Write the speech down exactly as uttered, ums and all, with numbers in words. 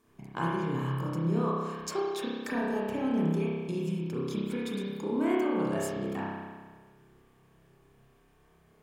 아들을 낳았거든요. 첫 조카가 태어난 게 이리도 깊을 줄은 꿈에도 몰랐습니다.